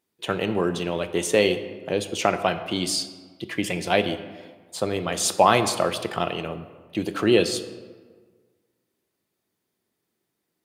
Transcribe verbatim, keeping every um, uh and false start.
turn inwards, you know, like they say. I just was trying to find peace, decrease anxiety. Suddenly my spine starts to kind of, you know, do the Kriyas.